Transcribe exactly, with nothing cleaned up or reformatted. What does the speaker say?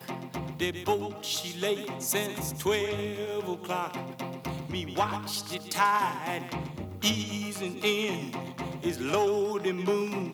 The boat she laid since twelve o'clock. Me watch the tide easing in, it's low the moon.